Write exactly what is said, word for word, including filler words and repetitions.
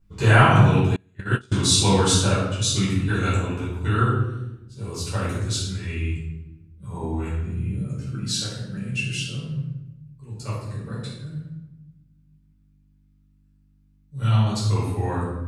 down a little bit here to a slower step, just so we can hear that a little bit clearer. So let's try to get this in a, oh, in the uh, three second range or so. A little tough to get right to there. Well, let's go for